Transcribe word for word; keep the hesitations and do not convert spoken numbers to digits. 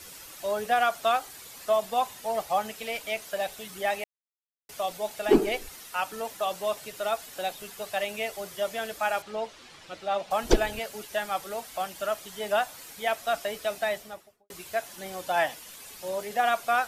और इधर आपका टॉप बॉक्स और हॉर्न के लिए एक सेलेक्ट स्विच दिया गया। टॉप बॉक्स चलाएंगे आप लोग टॉप बॉक्स की तरफ सेलेक्ट स्विच को करेंगे और जब भी एम्पलीफायर आप लोग मतलब हॉर्न चलाएंगे उस टाइम आप लोग हॉर्न तरफ कीजिएगा। ये आपका सही चलता है, इसमें आपको कोई दिक्कत नहीं होता है। और इधर आपका